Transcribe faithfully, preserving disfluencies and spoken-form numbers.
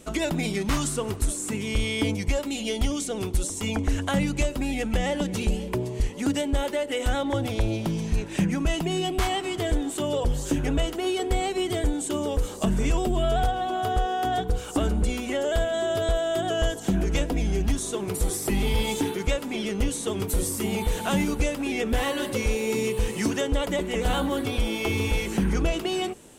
You gave me a new song to sing. You gave me a new song to sing. And you gave me a melody. You then added the harmony. You made me an evidence, oh. You made me an evidence, oh, of your work on the earth. You gave me a new song to sing. You gave me a new song to sing. And you gave me a melody. You then added the harmony. You made me an